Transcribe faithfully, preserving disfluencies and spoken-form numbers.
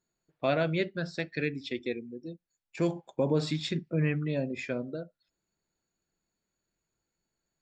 Param yetmezse kredi çekerim dedi. Çok babası için önemli yani şu anda.